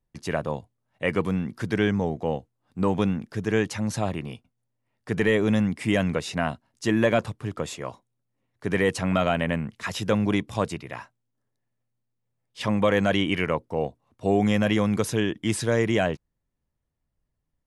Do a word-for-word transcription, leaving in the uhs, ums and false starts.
일지라도 애굽은 그들을 모으고 놉은 그들을 장사하리니 그들의 은은 귀한 것이나 찔레가 덮을 것이요 그들의 장막 안에는 가시덩굴이 퍼지리라. 형벌의 날이 이르렀고 보응의 날이 온 것을 이스라엘이 알